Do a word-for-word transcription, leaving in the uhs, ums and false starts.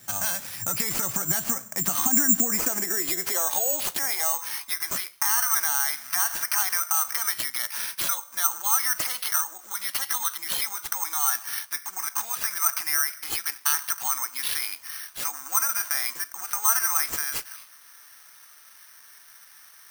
Uh, okay, so for, that's for, it's one hundred forty-seven degrees. You can see our whole studio. You can see Adam and I. That's the kind of, of image you get. So now, while you're taking, or when you take a look and you see what's going on, the, one of the coolest things about Canary is you can act upon what you see. So one of the things with a lot of devices,